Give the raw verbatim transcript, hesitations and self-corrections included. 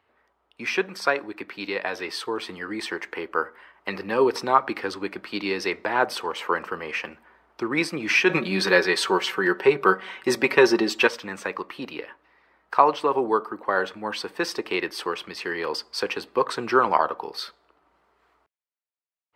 You shouldn't cite Wikipedia as a source in your research paper, and no, it's not because Wikipedia is a bad source for information. The reason you shouldn't use it as a source for your paper is because it is just an encyclopedia. College-level work requires more sophisticated source materials, such as books and journal articles.